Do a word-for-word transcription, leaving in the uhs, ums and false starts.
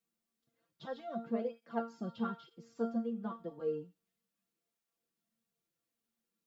Charging a credit card surcharge is certainly not the way.